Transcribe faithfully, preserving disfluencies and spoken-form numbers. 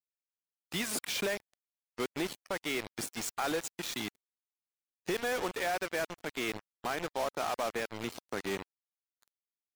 Dieses Geschlecht wird nicht vergehen, bis dies alles geschieht. Himmel und Erde werden vergehen, meine Worte aber werden nicht vergehen.